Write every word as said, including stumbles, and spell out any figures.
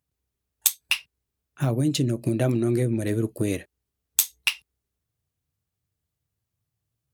Ahabw'enki nookunda munonga ebimuri ebirikwera?